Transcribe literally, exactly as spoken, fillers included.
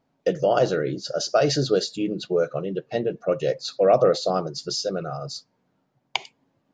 Advisories are spaces where students work on independent projects or other assignments for seminars.